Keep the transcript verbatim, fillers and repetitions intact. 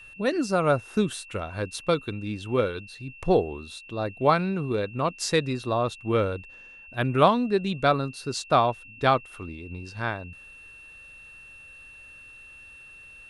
When Zarathustra had spoken these words, he paused, like one who had not said his last word, and long did he balance the staff doubtfully in his hand.